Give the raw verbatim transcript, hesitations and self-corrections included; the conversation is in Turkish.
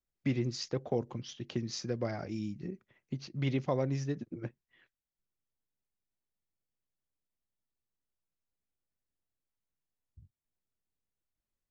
Birincisi de korkunçtu, ikincisi de bayağı iyiydi. Hiç biri falan izledin mi?